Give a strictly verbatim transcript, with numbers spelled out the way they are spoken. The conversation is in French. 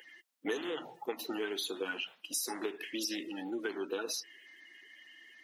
Mais non, continua le sauvage, qui semblait puiser une nouvelle audace.